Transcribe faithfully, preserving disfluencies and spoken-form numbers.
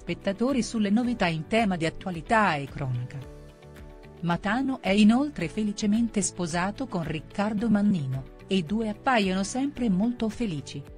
spettatori sulle novità in tema di attualità e cronaca. Matano è inoltre felicemente sposato con Riccardo Mannino, e i due appaiono sempre molto felici,